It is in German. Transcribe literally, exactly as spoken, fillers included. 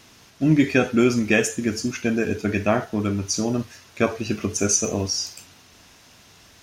Umgekehrt lösen geistige Zustände, etwa Gedanken oder Emotionen, körperliche Prozesse aus.